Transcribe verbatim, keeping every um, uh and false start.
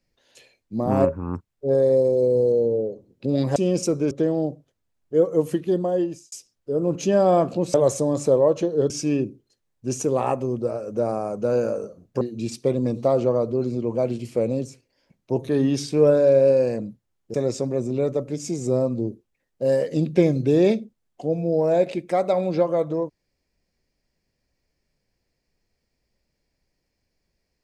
Mas Uhum. é, com ciência de tem um, eu, eu fiquei mais, eu não tinha com relação a Ancelotti, eu desse, desse lado da, da, da- de experimentar jogadores em lugares diferentes, porque isso é a seleção brasileira está precisando é, entender como é que cada um jogador